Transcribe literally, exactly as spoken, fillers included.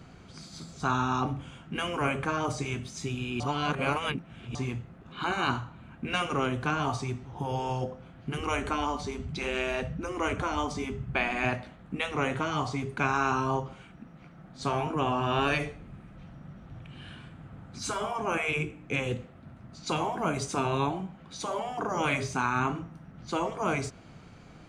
สามหนึ่งร้อยเก้าสิบสี่สองร้อยสิบห้าหนึ่งร้อยเก้าสิบหกหนึ่งร้อยเก้าสิบเจ็ดหนึ่งร้อยเก้าสิบแปดหนึ่งร้อยเก้าสิบเก้าสองร้อยสองร้อยเอ็ดสองร้อยสองสองร้อยสามสองร้อย